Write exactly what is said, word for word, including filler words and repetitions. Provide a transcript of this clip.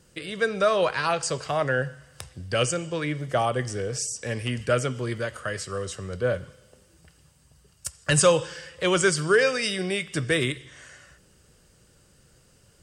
Even though Alex O'Connor doesn't believe that God exists and he doesn't believe that Christ rose from the dead. And so it was this really unique debate